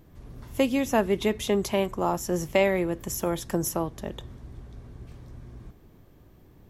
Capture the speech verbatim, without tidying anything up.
Figures of Egyptian tank losses vary with the source consulted.